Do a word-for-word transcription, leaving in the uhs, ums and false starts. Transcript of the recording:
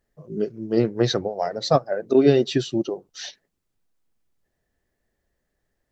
没没没什么玩的，上海人都愿意去苏州。